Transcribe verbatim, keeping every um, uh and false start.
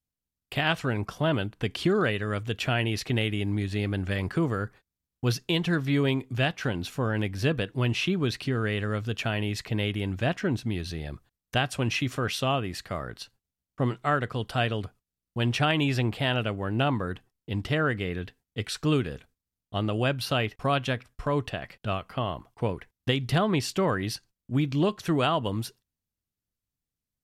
Catherine Clement, the curator of the Chinese Canadian Museum in Vancouver, was interviewing veterans for an exhibit when she was curator of the Chinese Canadian Veterans Museum. That's when she first saw these cards. From an article titled, "When Chinese in Canada Were Numbered, Interrogated, Excluded," on the website project protech dot com. Quote, "They'd tell me stories, we'd look through albums,